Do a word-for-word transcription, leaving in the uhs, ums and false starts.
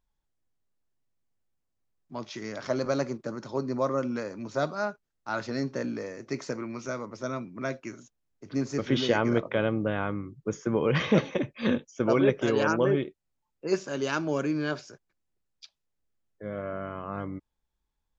ماتش ايه؟ خلي بالك انت بتاخدني بره المسابقه علشان انت اللي تكسب المسابقه، بس انا مركز. اتنين صفر مفيش يا ليا عم كده. الكلام ده يا عم، بس بقول بس طب بقول لك ايه اسال يا عم، والله. اسال يا عم وريني نفسك. يا عم